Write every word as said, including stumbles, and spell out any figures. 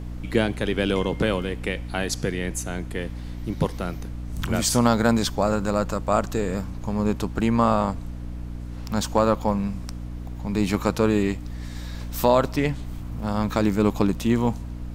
anche a livello europeo, lei che ha esperienza anche importante. Grazie. Ho visto una grande squadra dall'altra parte, come ho detto prima, una squadra con, con dei giocatori forti anche a livello collettivo.